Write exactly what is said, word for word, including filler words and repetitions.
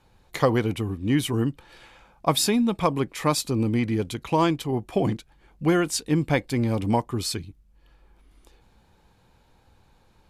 co-editor of Newsroom, I've seen the public trust in the media decline to a point where it's impacting our democracy.